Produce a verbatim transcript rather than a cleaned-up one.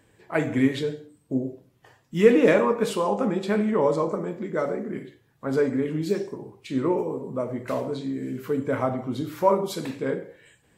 A igreja o... E ele era uma pessoa altamente religiosa, altamente ligada à igreja. Mas a igreja o execrou, tirou o Davi Caldas e ele foi enterrado, inclusive, fora do cemitério,